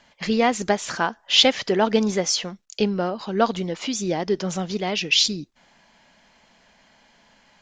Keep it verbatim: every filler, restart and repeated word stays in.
Riaz Basra, chef de l'organisation, est mort lors d'une fusillade dans un village chiite.